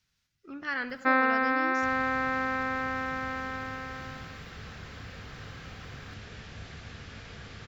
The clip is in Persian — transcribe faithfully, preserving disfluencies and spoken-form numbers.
این پرنده فوق‌العاده نیست؟